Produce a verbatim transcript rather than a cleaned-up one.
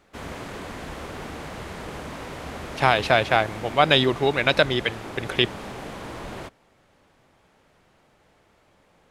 ใช่ใช่ใช่ผมว่าใน YouTube เนี่ยน่าจะมีเป็นเป็นคลิป